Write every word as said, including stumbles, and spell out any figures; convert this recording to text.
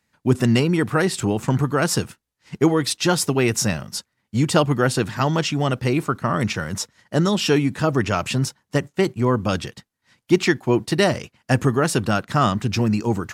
with the Name Your Price tool from Progressive. It works just the way it sounds. You tell Progressive how much you want to pay for car insurance, and they'll show you coverage options that fit your budget. Get your quote today at progressive dot com to join the over